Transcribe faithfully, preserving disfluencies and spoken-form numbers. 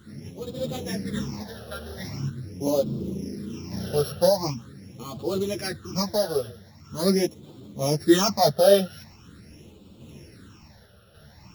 four wheeler का four हाँ four wheeler का हो गया फिर यहाँ पाता है